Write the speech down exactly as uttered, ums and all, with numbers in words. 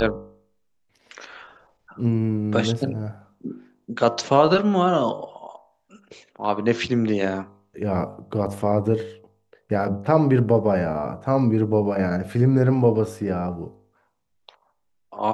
Hmm, Başka mesela Godfather mı var? Abi ne filmdi ya? ya Godfather ya tam bir baba ya. Tam bir baba yani. Filmlerin babası ya bu.